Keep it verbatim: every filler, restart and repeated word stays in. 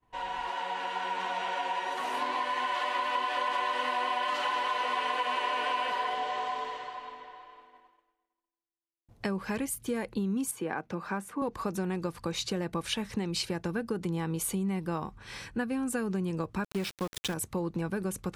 Eucharystia i misja to hasło obchodzonego w Kościele Powszechnym Światowego Dnia Misyjnego. Nawiązał do niego papież podczas południowego spotkania